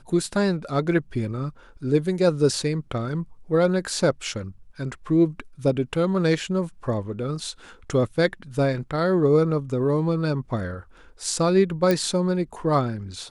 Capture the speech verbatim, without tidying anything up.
Justa and Agrippina, living at the same time, were an exception, and proved the determination of Providence to effect the entire ruin of the Roman Empire, sullied by so many crimes,